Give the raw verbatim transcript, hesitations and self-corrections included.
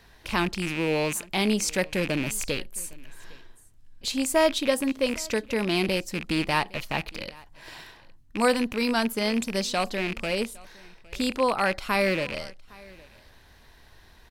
county's rules any stricter than the state's. She said she doesn't think stricter mandates would be that effective. More than three months into the shelter in place, people are tired of it.